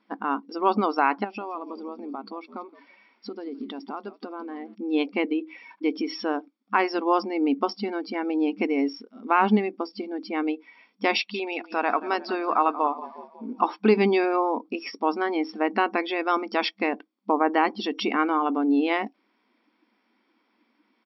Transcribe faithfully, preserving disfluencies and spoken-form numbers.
a s rôznou záťažou alebo s rôznym batôžkom. Sú to deti často adoptované, niekedy deti s, aj s rôznymi postihnutiami, niekedy aj s vážnymi postihnutiami, ťažkými, ktoré obmedzujú alebo ovplyvňujú ich spoznanie sveta, takže je veľmi ťažké povedať, že či áno alebo nie.